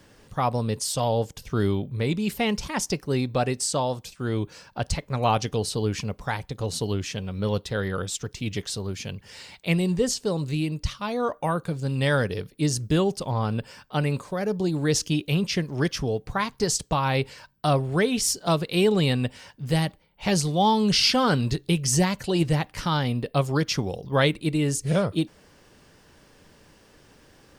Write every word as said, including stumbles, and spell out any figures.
problem. It's solved through, maybe fantastically, but it's solved through a technological solution, a practical solution, a military or a strategic solution. And in this film, the entire arc of the narrative is built on an incredibly risky ancient ritual practiced by a race of alien that has long shunned exactly that kind of ritual, right? It is... Yeah. It,